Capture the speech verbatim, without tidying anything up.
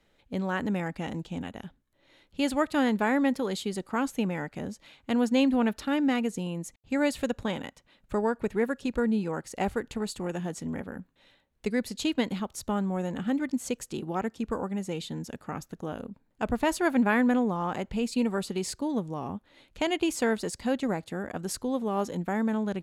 in Latin America and Canada. He has worked on environmental issues across the Americas and was named one of Time magazine's Heroes for the Planet for work with Riverkeeper New York's effort to restore the Hudson River. The group's achievement helped spawn more than one hundred sixty waterkeeper organizations across the globe. A professor of environmental law at Pace University's School of Law, Kennedy serves as co-director of the School of Law's Environmental Litigation